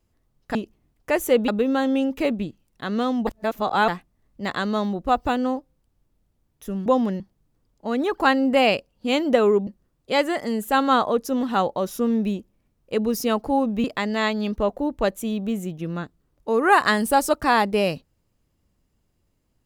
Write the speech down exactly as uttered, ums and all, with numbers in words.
Ka kasa bi abi ma menka bi amambu dafa aba na amambu papa no tumbo mu no. Onye kwan dɛ hɛn dawuro yɛdze nsɛm a otum haw ɔsom bi, ebusuakuw bi anaa nyimpakuw pɔtee bi dzi dwuma. Owura Ansa so kaa dɛ,